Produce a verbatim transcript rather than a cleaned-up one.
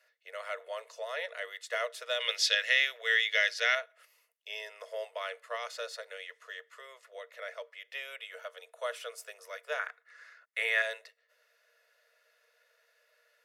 You know, had one client, I reached out to them and said, hey, where are you guys at in the home buying process? I know you're pre-approved. What can I help you do? Do you have any questions? Things like that. And